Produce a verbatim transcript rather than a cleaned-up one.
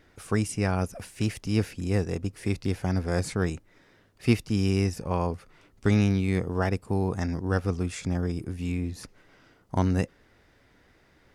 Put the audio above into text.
three C R's fiftieth year, their big fiftieth anniversary. fifty years of bringing you radical and revolutionary views on the